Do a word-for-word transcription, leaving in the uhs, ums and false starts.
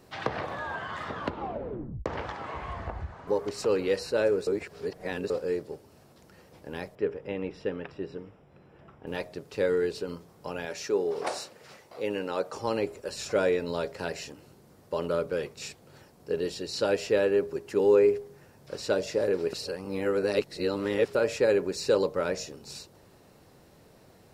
What we saw yesterday was propaganda for evil, an act of anti-Semitism, an act of terrorism on our shores in an iconic Australian location, Bondi Beach, that is associated with joy, associated with singing, associated with celebrations.